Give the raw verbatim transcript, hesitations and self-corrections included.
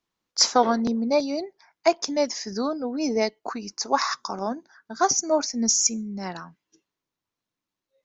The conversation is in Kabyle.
Tteffɣen imnayen akken ad fdun wid akk yettwaḥeqren ɣas ma ur ten-ssinen ara.